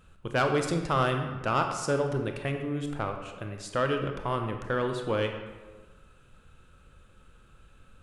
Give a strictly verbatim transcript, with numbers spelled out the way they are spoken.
Without wasting time, Dot settled in the kangaroo's pouch, and they started upon their perilous way.